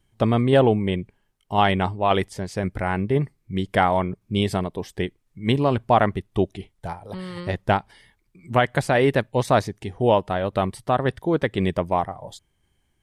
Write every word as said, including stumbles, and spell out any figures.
Mutta mä mieluummin aina valitsen sen brändin, mikä on niin sanotusti, millä oli parempi tuki täällä. Mm. Että vaikka sä itse osaisitkin huoltaa jotain, mutta sä tarvit kuitenkin niitä varaosta.